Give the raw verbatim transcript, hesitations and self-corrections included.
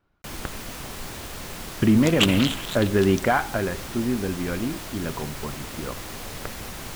Primerament es dedicà a l'estudi del violí i la composició.